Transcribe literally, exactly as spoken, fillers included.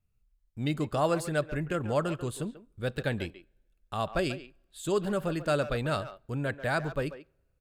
మీకు కావలసిన printer model కోసం వెతకండి, ఆపై శోధన ఫలితాల పైన ఉన్న ట్యాబ్ పై